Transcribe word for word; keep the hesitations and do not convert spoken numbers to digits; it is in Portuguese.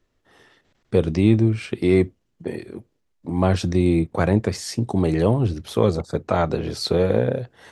perdidos e eh, mais de quarenta e cinco milhões de pessoas afetadas. Isso é.